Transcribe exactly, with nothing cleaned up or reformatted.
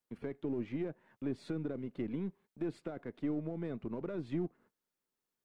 Infectologia, Alessandra Michelin, destaca que o momento no Brasil